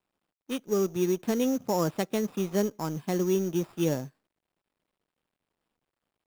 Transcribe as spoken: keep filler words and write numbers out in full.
It will be returning for a second season on Halloween this year.